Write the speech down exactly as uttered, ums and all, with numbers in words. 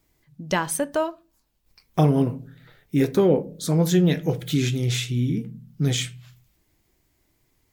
Dá se to? Ano, ano. Je to samozřejmě obtížnější, než